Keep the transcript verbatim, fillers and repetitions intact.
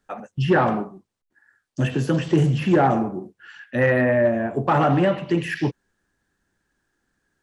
Diálogo. Nós precisamos ter diálogo. É, o parlamento tem que escutar